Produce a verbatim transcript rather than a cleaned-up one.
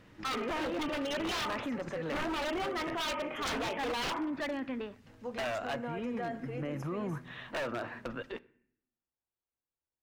అది నేను